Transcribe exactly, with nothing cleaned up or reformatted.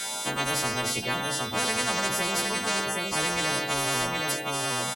സന്തോഷിക്കാം. അല്ലെങ്കിൽ നമ്മുടെ ഫേസ്ബുക്ക് അല്ലെങ്കിൽ